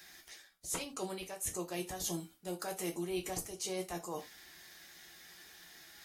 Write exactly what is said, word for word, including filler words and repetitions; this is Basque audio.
Zein komunikatzeko gaitasun daukate gure ikastetxeetako